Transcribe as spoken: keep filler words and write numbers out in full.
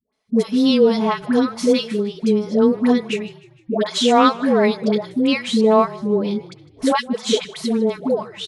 that he would have come safely to his own country, when a strong current and a fierce north wind swept the ships from their course.